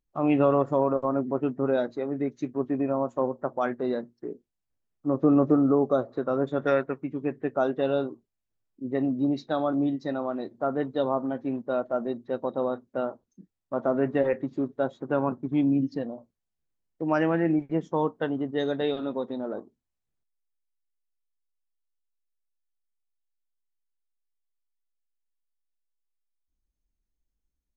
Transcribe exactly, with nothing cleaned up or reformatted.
আমি ধরো শহরে অনেক বছর ধরে আছি, আমি দেখছি প্রতিদিন আমার শহরটা পাল্টে যাচ্ছে। নতুন নতুন লোক আসছে, তাদের সাথে হয়তো কিছু ক্ষেত্রে কালচারাল যে জিনিসটা আমার মিলছে না, মানে তাদের যা ভাবনা চিন্তা, তাদের যা কথাবার্তা বা তাদের যা অ্যাটিচিউড, তার সাথে আমার কিছুই মিলছে না। তো মাঝে মাঝে নিজের শহরটা, নিজের জায়গাটাই অনেক অচেনা লাগে।